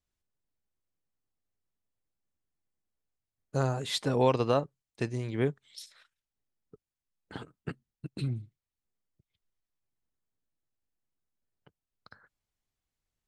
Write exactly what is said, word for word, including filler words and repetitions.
Ha, işte orada da dediğin gibi